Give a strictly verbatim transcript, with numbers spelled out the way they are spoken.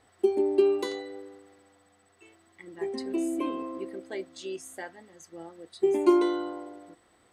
and back to a C. You can play G seven as well, which is